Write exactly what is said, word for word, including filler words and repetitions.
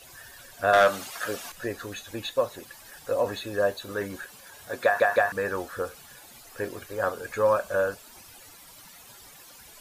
um, for vehicles to be spotted. But obviously they had to leave a gap, gap middle for people to be able to drive, uh,